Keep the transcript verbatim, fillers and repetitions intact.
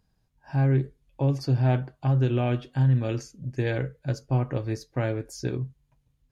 Harry also had other large animals there as part of his private zoo.